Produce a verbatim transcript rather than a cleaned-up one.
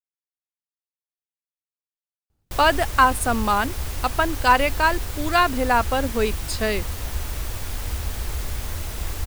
पद आ सम्मान अपन कार्यकाल पूरा भेला पर होइत छै।